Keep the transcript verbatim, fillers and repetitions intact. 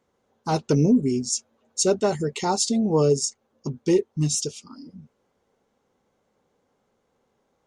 at the movies, said that her casting was "a bit mystifying".